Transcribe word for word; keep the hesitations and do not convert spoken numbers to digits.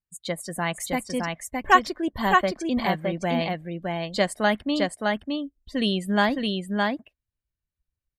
Just as I expected, just as I expected. Practically perfect, practically in, perfect every way. in every way. Just like me, just like me. Please like, please like.